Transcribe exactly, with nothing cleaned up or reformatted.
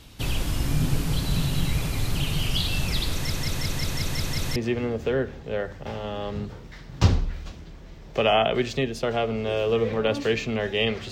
He's even in the third there. Um, but uh, we just need to start having a little bit more desperation in our game. Just